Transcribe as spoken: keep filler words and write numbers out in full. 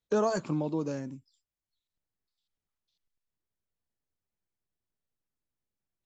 ايه رأيك في الموضوع ده يعني؟